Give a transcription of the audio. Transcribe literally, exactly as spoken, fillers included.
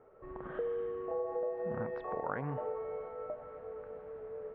That's boring.